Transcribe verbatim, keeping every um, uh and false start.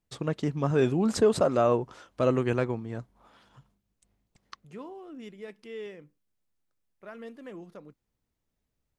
persona que es más de dulce o salado para lo que es la comida? Yo diría que realmente me gusta mucho